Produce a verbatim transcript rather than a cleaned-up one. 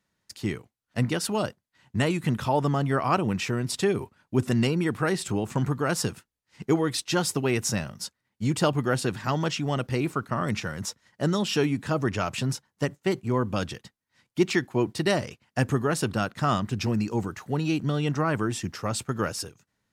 Q. And guess what? Now you can call them on your auto insurance too with the Name Your Price tool from Progressive. It works just the way it sounds. You tell Progressive how much you want to pay for car insurance, and they'll show you coverage options that fit your budget. Get your quote today at Progressive dot com to join the over twenty-eight million drivers who trust Progressive.